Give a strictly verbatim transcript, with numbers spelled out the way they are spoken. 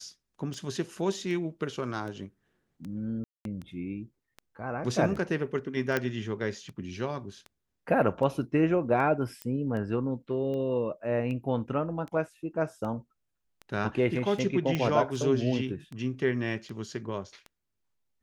como se você fosse o personagem. Hum, entendi. Caraca, Você cara. nunca teve a oportunidade de jogar esse tipo de jogos? Cara, eu posso ter jogado sim, mas eu não tô é, encontrando uma classificação, Tá? porque a E gente qual tem que tipo de concordar que jogos são hoje de, muitas. de internet você gosta?